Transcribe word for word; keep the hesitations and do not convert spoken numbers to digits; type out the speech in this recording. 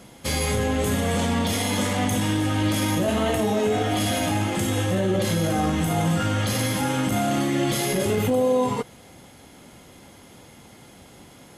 Then I awake and look around. Before